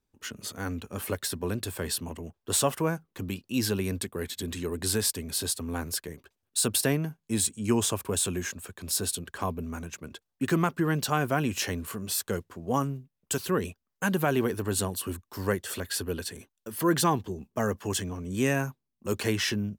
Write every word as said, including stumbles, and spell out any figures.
options and a flexible interface model, the software can be easily integrated into your existing system landscape. Substain is your software solution for consistent carbon management. You can map your entire value chain from scope one to three and evaluate the results with great flexibility. For example, by reporting on year, location,